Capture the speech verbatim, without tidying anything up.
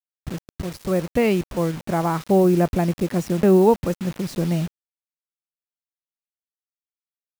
pues por suerte y por el trabajo y la planificación que hubo, pues me fusioné.